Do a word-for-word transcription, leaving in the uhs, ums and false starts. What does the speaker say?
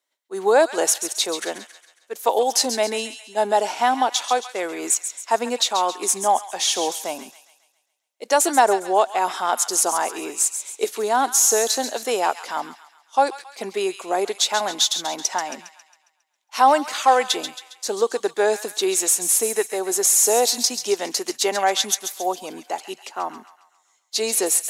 We were blessed with children, but for all too many, no matter how much hope there is, having a child is not a sure thing. It doesn't matter what our heart's desire is. If we aren't certain of the outcome, hope can be a greater challenge to maintain. How encouraging to look at the birth of Jesus and see that there was a certainty given to the generations before him that he'd come. Jesus